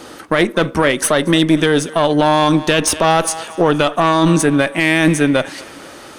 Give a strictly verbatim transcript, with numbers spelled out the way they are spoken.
right? The breaks, like maybe there's a long dead spots, or the ums and the ands and the